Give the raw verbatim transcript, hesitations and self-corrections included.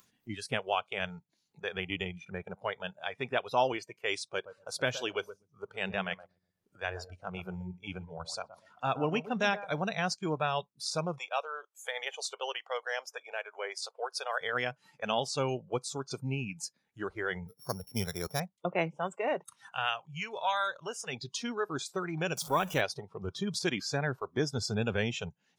You just can't walk in. They, they do need you to make an appointment. I think that was always the case, but especially with the pandemic, that has become even even more so. Uh, when we come back, I want to ask you about some of the other financial stability programs that United Way supports in our area, and also what sorts of needs you're hearing from the community, okay? Okay, sounds good. Uh, you are listening to Two Rivers thirty Minutes, broadcasting from the Tube City Center for Business and Innovation